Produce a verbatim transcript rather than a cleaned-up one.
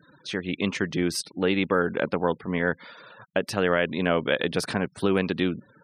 This year he introduced Lady Bird at the world premiere at Telluride. You know, it just kind of flew in to do